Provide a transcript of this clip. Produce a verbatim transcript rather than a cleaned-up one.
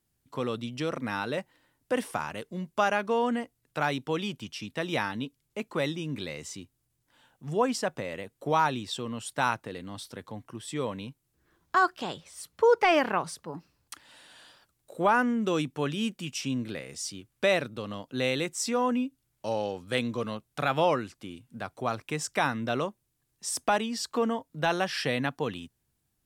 di giornale per fare un paragone tra i politici italiani e quelli inglesi. Vuoi sapere quali sono state le nostre conclusioni? Ok, sputa il rospo. Quando i politici inglesi perdono le elezioni o vengono travolti da qualche scandalo, spariscono dalla scena politica.